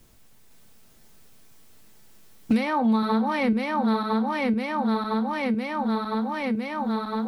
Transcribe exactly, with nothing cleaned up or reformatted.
没有吗？我也没有吗？我也没有吗？我也没有吗？我也没有吗？